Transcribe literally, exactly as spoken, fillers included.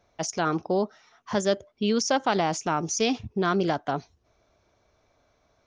अलैहिस्सलाम को हज़रत यूसुफ अलैहिस्सलाम से ना मिलाता।